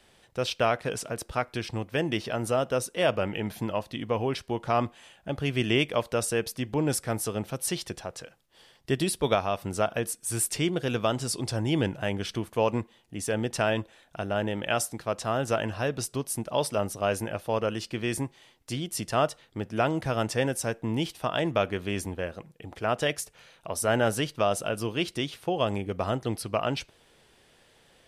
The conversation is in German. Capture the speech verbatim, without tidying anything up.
dass Starke es als praktisch notwendig ansah, dass er beim Impfen auf die Überholspur kam, ein Privileg, auf das selbst die Bundeskanzlerin verzichtet hatte. Der Duisburger Hafen sei als systemrelevantes Unternehmen eingestuft worden, ließ er mitteilen. Alleine im ersten Quartal sei ein halbes Dutzend Auslandsreisen erforderlich gewesen, die, Zitat, mit langen Quarantänezeiten nicht vereinbar gewesen wären. Im Klartext, aus seiner Sicht war es also richtig, vorrangige Behandlung zu beanspruchen.